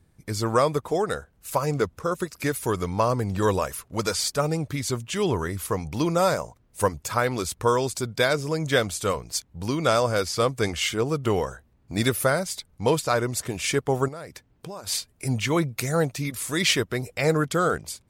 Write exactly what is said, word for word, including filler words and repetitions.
is around the corner. Find the perfect gift for the mom in your life with a stunning piece of jewelry from Blue Nile. From timeless pearls to dazzling gemstones, Blue Nile has something she'll adore. Need it fast? Most items can ship overnight. Plus, enjoy guaranteed free shipping and returns.